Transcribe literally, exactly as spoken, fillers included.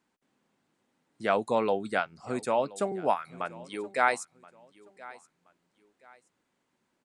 有個老人去左中環民耀街